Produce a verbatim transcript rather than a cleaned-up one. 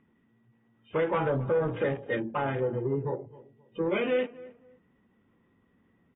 Fue cuando entonces el padre le dijo: tú eres